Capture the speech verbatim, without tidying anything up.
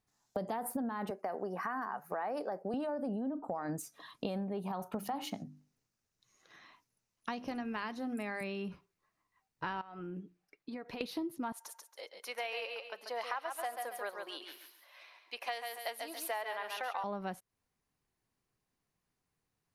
But that's the magic that we have, right? Like we are the unicorns in the health profession. I can imagine, Mary, um, your patients must, do they, do they have a sense of relief? Because as you've said, and I'm sure all of us